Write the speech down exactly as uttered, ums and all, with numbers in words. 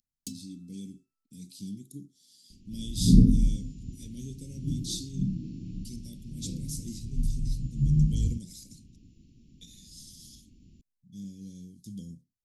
de banheiro é, químico, mas é, é majoritariamente quem está com mais pressa aí no, no, no banheiro mar. É, é, muito bom.